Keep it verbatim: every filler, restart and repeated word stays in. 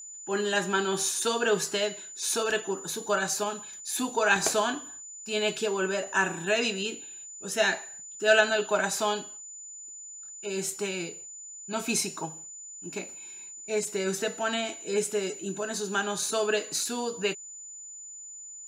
pone las manos sobre usted, sobre su corazón. Su corazón tiene que volver a revivir. O sea, estoy hablando del corazón, este, no físico. ¿Okay? Este, usted pone, este, impone sus manos sobre su de